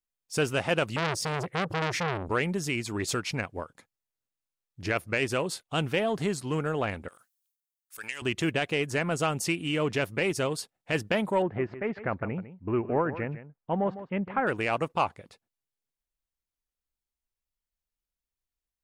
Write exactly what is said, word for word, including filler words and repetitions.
says the head of U S A's Air Pollution and Brain Disease Research Network. Jeff Bezos unveiled his lunar lander. For nearly two decades, Amazon C E O Jeff Bezos has bankrolled his space company, Blue Origin, almost entirely out of pocket.